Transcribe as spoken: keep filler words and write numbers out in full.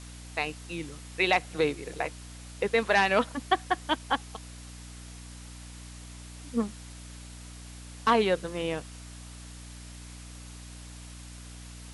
Tranquilo. Relax, baby, relax. Es temprano. Ay, Dios mío.